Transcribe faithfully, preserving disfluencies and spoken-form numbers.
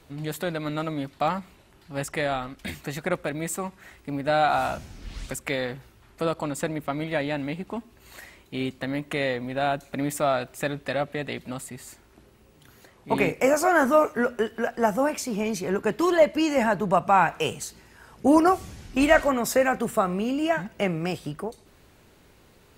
Yo estoy demandando a mi papá, es que uh, pues yo quiero permiso que me da, uh, pues que puedo conocer mi familia allá en México y también que me da permiso a hacer terapia de hipnosis. Ok, y... esas son las, do, lo, las dos exigencias. Lo que tú le pides a tu papá es, uno, ir a conocer a tu familia en México,